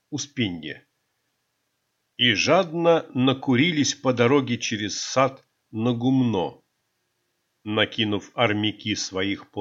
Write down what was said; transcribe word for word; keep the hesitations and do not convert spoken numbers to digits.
Успенье. И жадно накурились по дороге через сад на гумно, накинув армяки своих